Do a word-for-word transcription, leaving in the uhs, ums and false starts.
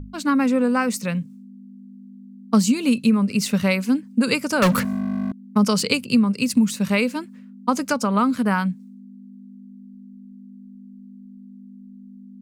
anders naar mij zullen luisteren. Als jullie iemand iets vergeven, doe ik het ook. Want als ik iemand iets moest vergeven, had ik dat al lang gedaan.